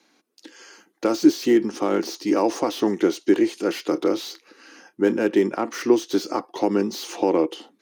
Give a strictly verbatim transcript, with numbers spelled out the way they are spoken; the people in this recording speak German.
Das ist jedenfalls die Auffassung des Berichterstatters, wenn er den Abschluss des Abkommens fordert.